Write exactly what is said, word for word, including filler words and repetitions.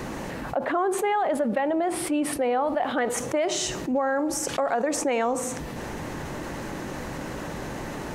A cone snail is a venomous sea snail that hunts fish, worms, or other snails.